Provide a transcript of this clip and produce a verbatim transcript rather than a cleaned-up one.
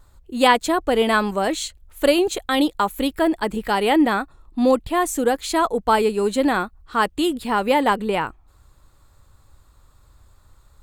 याच्या परिणामवश फ्रेंच आणि आफ्रिकन अधिकाऱ्यांना मोठ्या सुरक्षा उपाययोजना हाती घ्याव्या लागल्या.